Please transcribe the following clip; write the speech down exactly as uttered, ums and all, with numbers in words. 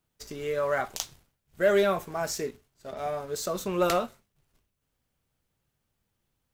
T L rapper. Very own for my city. So uh, let's show some love.